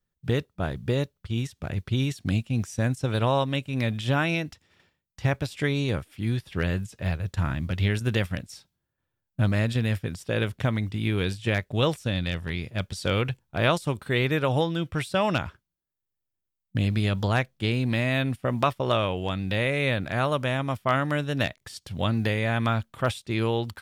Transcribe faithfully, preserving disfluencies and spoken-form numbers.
bit by bit, piece by piece, making sense of it all, making a giant tapestry a few threads at a time. But here's the difference. Imagine if instead of coming to you as Jack Wilson every episode, I also created a whole new persona. Maybe a black gay man from Buffalo one day, an Alabama farmer the next. One day I'm a crusty old